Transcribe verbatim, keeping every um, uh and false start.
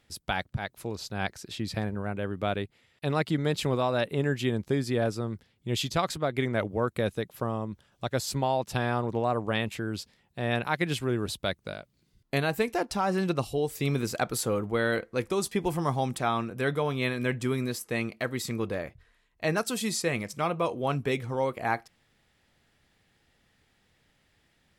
this backpack full of snacks that she's handing around to everybody. And like you mentioned, with all that energy and enthusiasm, you know, she talks about getting that work ethic from like a small town with a lot of ranchers, and I could just really respect that. And I think that ties into the whole theme of this episode where, like, those people from her hometown, they're going in and they're doing this thing every single day. And that's what she's saying. It's not about one big heroic act.